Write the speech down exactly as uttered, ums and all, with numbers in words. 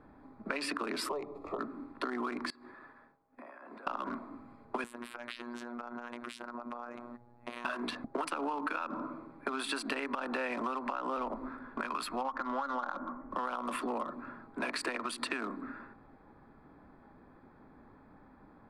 basically asleep for three weeks. And um, with infections in about ninety percent of my body. And once I woke up, it was just day by day, little by little. It was walking one lap around the floor. The next day it was two.